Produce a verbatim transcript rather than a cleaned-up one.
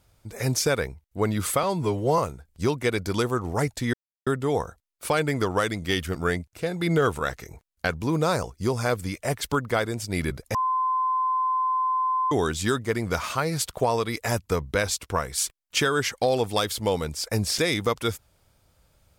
and setting. When you found the one, you'll get it delivered right to your, your door. Finding the right engagement ring can be nerve-wracking. At Blue Nile, you'll have the expert guidance needed. And you're getting the highest quality at the best price. Cherish all of life's moments and save up to